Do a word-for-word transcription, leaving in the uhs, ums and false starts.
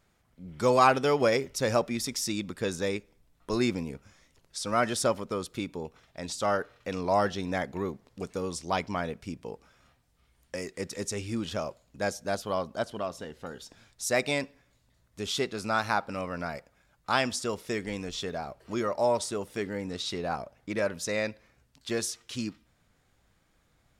go out of their way to help you succeed because they believe in you. Surround yourself with those people and start enlarging that group with those like-minded people. It, it, it's a huge help. That's that's what I'll that's what I'll say first. Second, the shit does not happen overnight. I am still figuring this shit out. We are all still figuring this shit out. You know what I'm saying? Just keep